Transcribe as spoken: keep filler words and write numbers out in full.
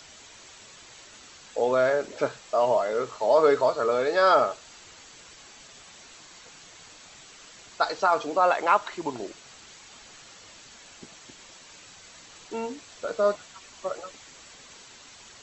Ok, tao hỏi khó, hơi khó trả lời đấy nhá. Tại sao chúng ta lại ngáp khi buồn ngủ? Ừ, tại sao chúng ta lại ngáp?